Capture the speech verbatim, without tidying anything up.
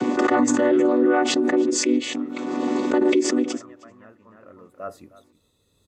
Russian conversation. Подписывайтесь. A los dacios.